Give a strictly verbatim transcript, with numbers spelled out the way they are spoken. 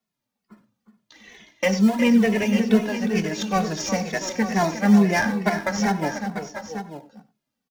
És moment d'agrair totes aquelles coses seques que cal remullar per passar boca.